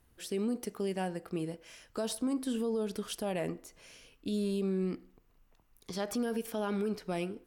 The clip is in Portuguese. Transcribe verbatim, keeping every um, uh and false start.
Gostei muito da qualidade da comida, gosto muito dos valores do restaurante e já tinha ouvido falar muito bem